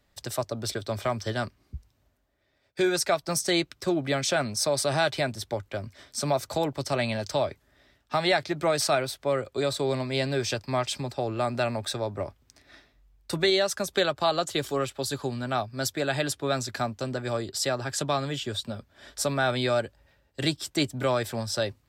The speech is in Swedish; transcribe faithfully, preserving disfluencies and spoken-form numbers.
efter fatta beslut om framtiden. Huvudskapten Steve Torbjörnsen sa så här till N T Sporten, som haft koll på talangen ett tag. Han var jäkligt bra i Sarpsborg och jag såg honom i en U tjugoett-match mot Holland där han också var bra. Tobias kan spela på alla tre forwardspositionerna, men spelar helst på vänsterkanten där vi har Sead Haksabanovic just nu, som även gör riktigt bra ifrån sig.